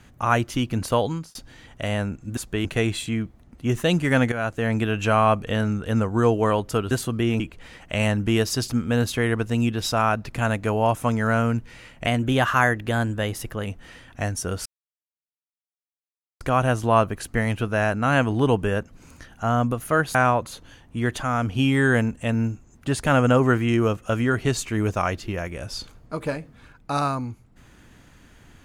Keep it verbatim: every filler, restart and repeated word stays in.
I T consultants, and this be in case you you think you're going to go out there and get a job in in the real world. So this will be and be a system administrator, but then you decide to kind of go off on your own and be a hired gun, basically. And so Scott has a lot of experience with that, and I have a little bit. Um, but first out your time here and, and just kind of an overview of, of your history with I T, I guess. Okay. Um,